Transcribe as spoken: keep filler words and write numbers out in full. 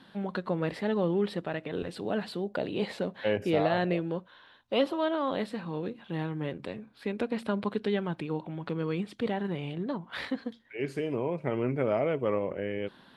como que comerse algo dulce para que le suba el azúcar y eso, y el Exacto. ánimo. Es bueno ese hobby, realmente. Siento que está un poquito llamativo, como que me voy a inspirar de él, ¿no? Sí, sí, no, realmente dale, pero eh,